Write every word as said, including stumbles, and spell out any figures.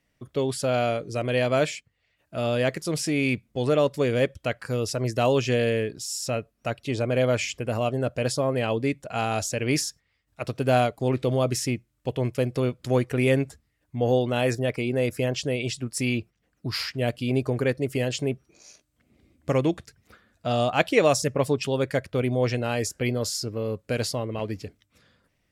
produktov sa zameriavaš. Ja keď som si pozeral tvoj web, tak sa mi zdalo, že sa taktiež zameriavaš teda hlavne na personálny audit a servis. A to teda kvôli tomu, aby si potom tento tvoj klient mohol nájsť v nejakej inej finančnej inštitúcii už nejaký iný konkrétny finančný produkt. Uh, aký je vlastne profil človeka, ktorý môže nájsť prínos v personálnom audite?